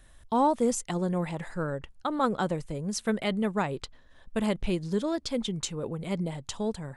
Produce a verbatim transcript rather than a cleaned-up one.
All this Eleanor had heard, among other things, from Edna Wright, but had paid little attention to it when Edna had told her.